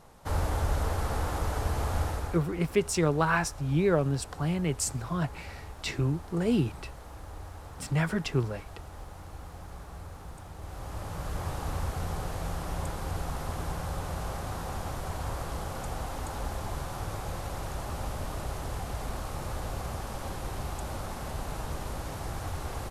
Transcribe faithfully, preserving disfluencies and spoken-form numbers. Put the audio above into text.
If it's your last year on this planet, it's not too late. It's never too late.